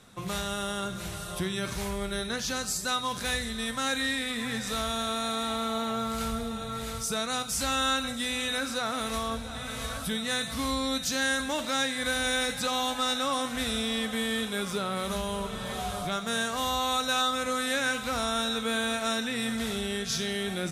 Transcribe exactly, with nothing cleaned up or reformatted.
من توی خونه نشستم و خیلی مریضم، سرم سنگین زهرام توی کوچه مغیره تا منو میبینه زهرام، غم عالم روی قلب علی میشینه.